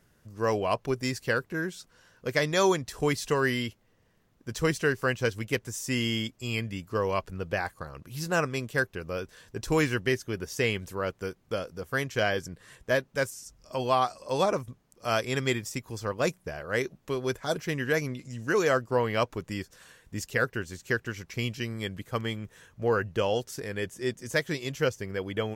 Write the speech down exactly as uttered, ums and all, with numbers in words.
grow up with these characters. Like, I know in Toy Story, the Toy Story franchise, we get to see Andy grow up in the background, but he's not a main character. The the toys are basically the same throughout the, the, the franchise, and that that's a lot. A lot of uh, animated sequels are like that, right? But with How to Train Your Dragon, you, you really are growing up with these these characters. These characters are changing and becoming more adult, and it's it's it's actually interesting that we don't